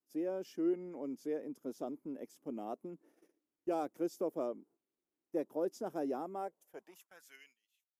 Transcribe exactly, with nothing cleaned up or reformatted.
sehr schönen und sehr interessanten Exponaten. Ja, Christopher, der Kreuznacher Jahrmarkt für dich persönlich,